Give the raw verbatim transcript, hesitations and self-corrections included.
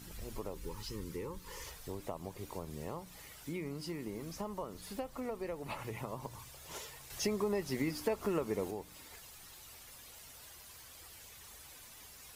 해보라고 하시는데요. 이것도 안 먹힐 것 같네요. 이은실님 삼 번 수다클럽이라고 말해요. 친구네 집이 수다클럽이라고.